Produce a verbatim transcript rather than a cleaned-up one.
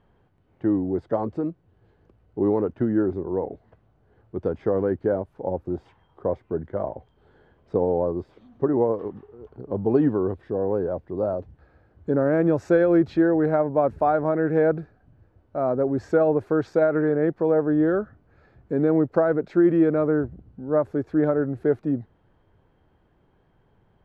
to Wisconsin. We won it two years in a row with that Charolais calf off this crossbred cow. So I was pretty well a believer of Charolais after that. In our annual sale each year, we have about five hundred head uh, that we sell the first Saturday in April every year. And then we private treaty another roughly three hundred fifty